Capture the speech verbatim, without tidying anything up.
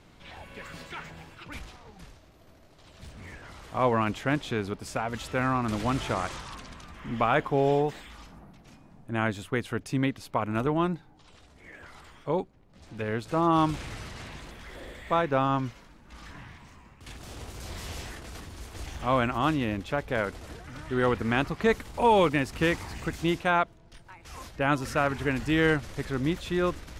Oh, we're on trenches with the Savage Theron and the one shot. Bye, Cole. And now he just waits for a teammate to spot another one. Oh, there's Dom. Bye, Dom. Oh, and Anya in checkout. Here we are with the mantle kick. Oh, nice kick. Quick kneecap. Downs the Savage Grenadier. Picks her meat shield.